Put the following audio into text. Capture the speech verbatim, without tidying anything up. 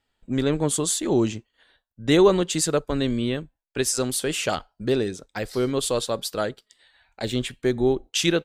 me lembro como se fosse hoje. Deu a notícia da pandemia, precisamos fechar. Beleza. Aí foi o meu sócio Lab Strike. A gente pegou, tira